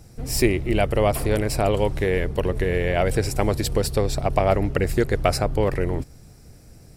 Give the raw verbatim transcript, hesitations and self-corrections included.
Sí, y la aprobación es algo que por lo que a veces estamos dispuestos a pagar un precio que pasa por renuncia.